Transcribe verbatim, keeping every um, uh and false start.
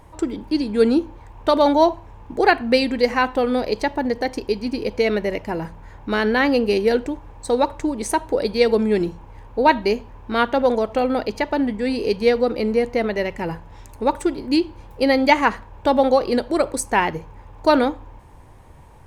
tuɗi ɗiɗi joni toɓo ngo ɓurat beydude ha tolno e capanɗe tati e ɗiɗi e temedere kala ma nangue ngue yaltu so waktuji sappo e jeegom yoni wadde ma toɓo ngo tolno e capanɗe joyyi e jeegom e nder temedere kala waktuji ɗi ina jaaha toɓo ngo ina ɓuura ɓustade kono